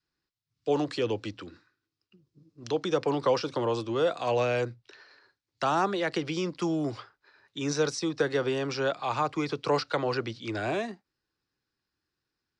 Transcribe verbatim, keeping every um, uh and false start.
ponuky a dopytu. Dopyt a ponuka o všetkom rozhoduje, ale tam, ja keď vidím tú inzerciu, tak ja viem, že aha, tu je to troška môže byť iné.